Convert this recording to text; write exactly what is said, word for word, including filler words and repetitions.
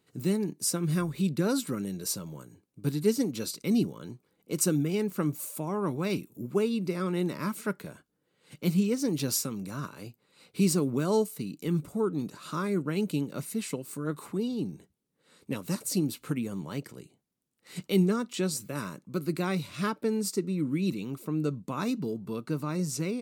Then somehow he does run into someone, but it isn't just anyone. It's a man from far away, way down in Africa. And he isn't just some guy. He's a wealthy, important, high-ranking official for a queen. Now that seems pretty unlikely. And not just that, but the guy happens to be reading from the Bible book of Isaiah.